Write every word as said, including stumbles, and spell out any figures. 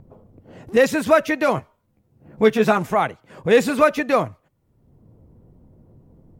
This is what you're doing, which is on Friday. This is what you're doing.